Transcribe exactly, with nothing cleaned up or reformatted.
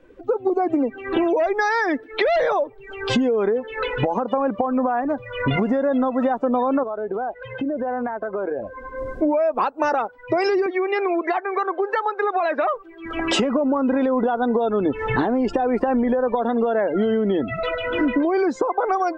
तो बुझा दिने होइन ए के हो के हो रे भर्खर तपाईले पढ्नु भयो हैन बुझेर नबुझे जस्तो नगर्नु घरैट भए किन जरा नाटक गरेर ओए भात मारा तैले यो युनियन उद्घाटन गर्न कुन चाहिँ मन्त्रीले बोलाइछ केको मन्त्रीले उद्घाटन गर्नु नि हामी स्टाफ स्टाफ मिलेर गठन गरे यो युनियन मैले सपनामा